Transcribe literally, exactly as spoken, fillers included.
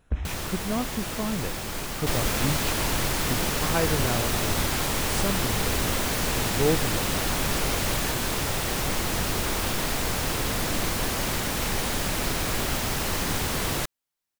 could not define it, could not reach it, defied analysis, something golden.